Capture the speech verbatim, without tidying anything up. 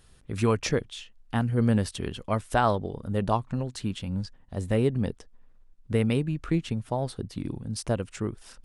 If your church and her ministers are fallible in their doctrinal teachings, as they admit, they may be preaching falsehood to you instead of truth.